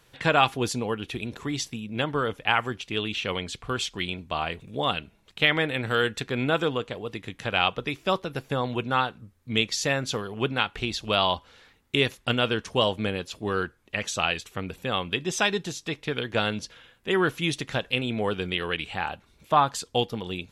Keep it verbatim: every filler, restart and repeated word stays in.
Cutoff was in order to increase the number of average daily showings per screen by one. Cameron and Hurd took another look at what they could cut out, but they felt that the film would not make sense or it would not pace well if another twelve minutes were excised from the film. They decided to stick to their guns. They refused to cut any more than they already had. Fox ultimately